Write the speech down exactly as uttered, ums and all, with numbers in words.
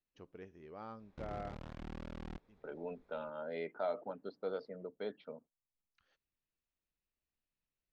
Hecho press de banca. Y Pregunta, eh, ¿cada cuánto estás haciendo pecho?